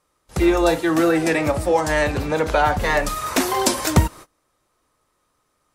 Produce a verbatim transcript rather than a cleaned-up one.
Feel like you're really hitting a forehand and then a backhand.